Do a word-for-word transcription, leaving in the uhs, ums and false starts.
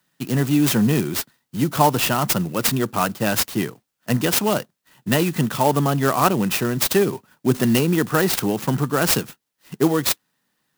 interviews, or news, you call the shots on what's in your podcast queue. And guess what? Now you can call them on your auto insurance too with the Name Your Price tool from Progressive. It works